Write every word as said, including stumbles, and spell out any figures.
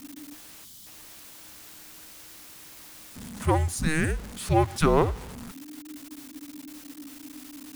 프랑스의 수학자